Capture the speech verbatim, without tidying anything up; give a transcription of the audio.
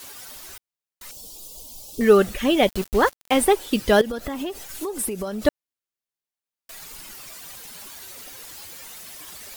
ৰ'দ ঘাই ৰাতিপুৱা এজাক শীতল বতাহে মোক জীৱন্ত